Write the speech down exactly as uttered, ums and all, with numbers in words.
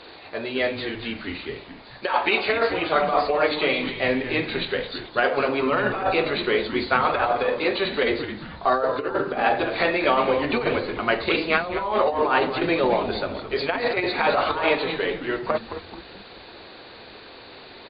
and the yen to depreciate. Now, be careful when you talk about foreign exchange and interest rates, right? When we learned about interest rates, we found out that interest rates are good or bad depending on what you're doing with it. Am I taking out a loan or am I giving a loan to someone? If the United States has a high interest rate, your question